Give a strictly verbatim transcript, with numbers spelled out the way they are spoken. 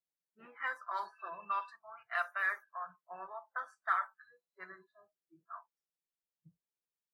He has also notably appeared on all of the Star Trek Television spin-offs.